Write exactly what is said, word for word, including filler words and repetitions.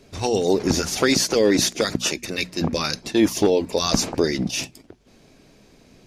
The hall is a three-storey structure connected by a two-floor glass bridge.